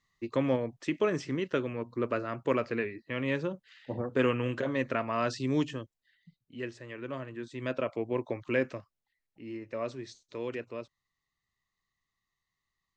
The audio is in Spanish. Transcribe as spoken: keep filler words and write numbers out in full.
Y como, sí por encimita, como lo pasaban por la televisión y eso, Ajá. pero nunca me tramaba así mucho. Y El Señor de los Anillos sí me atrapó por completo. Y toda su historia, toda